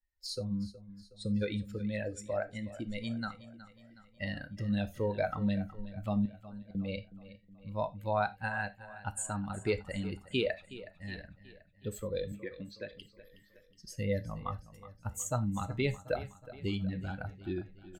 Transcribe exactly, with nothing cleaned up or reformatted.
som, som jag informerades bara en timme innan. Eh, då när jag frågar om en, vad, med, vad, vad är att samarbeta enligt er? Eh, då frågar jag Migrationsverket. Så säger de att, att samarbeta, det innebär att du